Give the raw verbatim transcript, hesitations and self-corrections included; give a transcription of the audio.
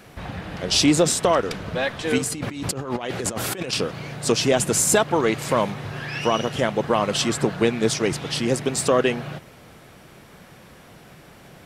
And she's a starter. Back to V C B to her right is a finisher. So she has to separate from Veronica Campbell-Brown if she is to win this race. But she has been starting